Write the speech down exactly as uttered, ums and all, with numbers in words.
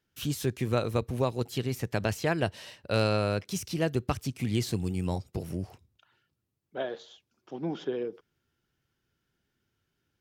fils que va, va pouvoir retirer cette abbatiale. Euh, Qu'est-ce qu'il a de particulier, ce monument, pour vous? Ben, pour nous, c'est